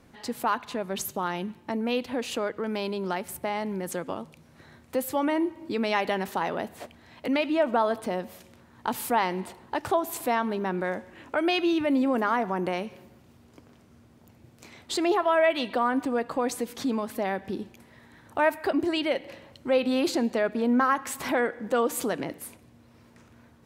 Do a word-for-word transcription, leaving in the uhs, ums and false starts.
to fracture of her spine and made her short remaining lifespan miserable. This woman you may identify with. It may be a relative, a friend, a close family member, or maybe even you and I one day. She may have already gone through a course of chemotherapy, or have completed radiation therapy and maxed her dose limits.